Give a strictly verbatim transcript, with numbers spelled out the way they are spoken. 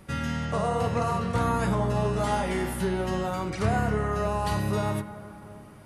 About my whole life, feel I'm better off left